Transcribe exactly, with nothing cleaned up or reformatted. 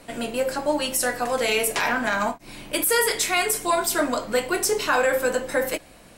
maybe a couple weeks or a couple days, I don't know. It says it transforms from liquid to powder for the perfect